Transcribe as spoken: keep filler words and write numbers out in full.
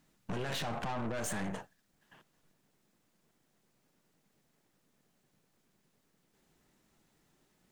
مقولكش على الطعم بقى ساعتها.